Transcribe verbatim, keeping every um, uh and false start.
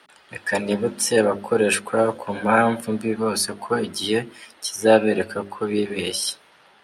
Reka nibutse abakoreshwa ku mpamvu mbi bose ko igihe kizabereka ko bibeshye.